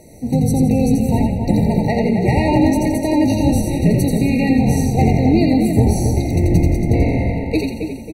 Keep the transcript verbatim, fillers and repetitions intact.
Wird zum bösen Feind, von all den Jahren ist jetzt damit Schluss, denn zu viel Genuss, sagt mir den Fuß. Ich, ich,